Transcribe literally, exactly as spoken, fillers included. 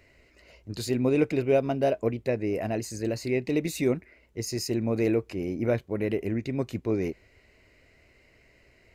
Entonces el modelo que les voy a mandar ahorita de análisis de la serie de televisión, ese es el modelo que iba a exponer el último equipo de